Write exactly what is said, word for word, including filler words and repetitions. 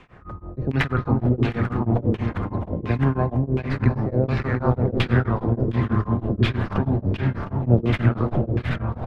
Déjame saber cómo llamarlo. Dame un like, que sea